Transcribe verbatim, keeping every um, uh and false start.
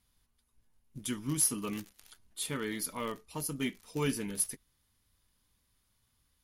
Jerusalem cherries are possibly poisonous to